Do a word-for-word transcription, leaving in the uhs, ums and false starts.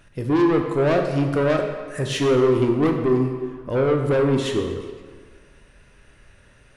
If he were caught, he thought, as surely he would be, oh, very surely.